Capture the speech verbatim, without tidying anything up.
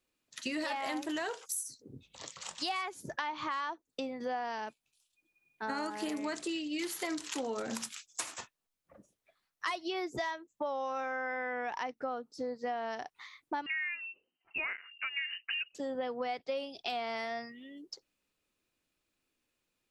Do you have yes. envelopes? Yes, I have in the... Uh, okay, what do you use them for? I use them for... I go to the... My, to the wedding and...